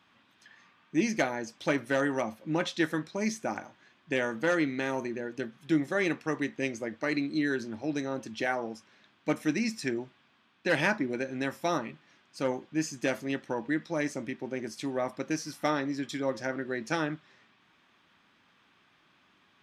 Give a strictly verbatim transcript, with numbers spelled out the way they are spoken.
These guys play very rough, much different play style. They are very mouthy. They're, they're doing very inappropriate things like biting ears and holding on to jowls. But for these two, they're happy with it and they're fine. So this is definitely appropriate play. Some people think it's too rough, but this is fine. These are two dogs having a great time.